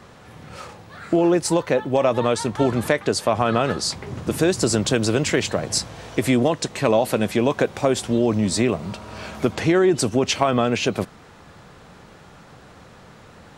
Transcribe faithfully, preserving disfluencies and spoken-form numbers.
Well, let's look at what are the most important factors for homeowners. The first is in terms of interest rates. If you want to kill off, and if you look at post-war New Zealand, the periods of which home ownership have